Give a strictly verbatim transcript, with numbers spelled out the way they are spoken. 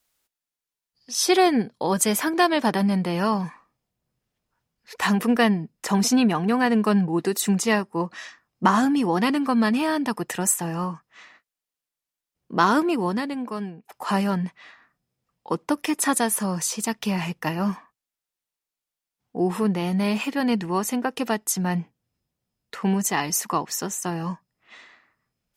실은 어제 상담을 받았는데요. 당분간 정신이 명령하는 건 모두 중지하고 마음이 원하는 것만 해야 한다고 들었어요. 마음이 원하는 건 과연 어떻게 찾아서 시작해야 할까요? 오후 내내 해변에 누워 생각해봤지만 도무지 알 수가 없었어요.